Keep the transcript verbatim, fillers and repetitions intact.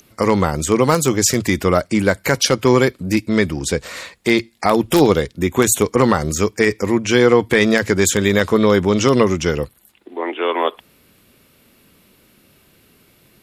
romanzo, un romanzo che si intitola Il cacciatore di meduse, e autore di questo romanzo è Ruggero Pegna, che adesso è in linea con noi. Buongiorno Ruggero. Buongiorno a tutti.